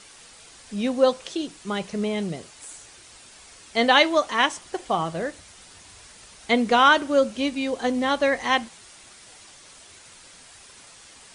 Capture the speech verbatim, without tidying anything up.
you will keep my commandments. And I will ask the Father, and God will give you another advocate